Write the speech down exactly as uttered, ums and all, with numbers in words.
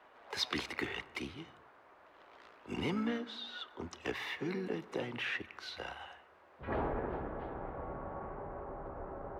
Das Bild gehört dir. Nimm es und erfülle dein Schicksal.